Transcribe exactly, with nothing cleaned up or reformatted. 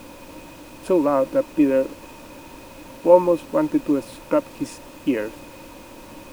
so loud that Peter almost wanted to scratch his ears.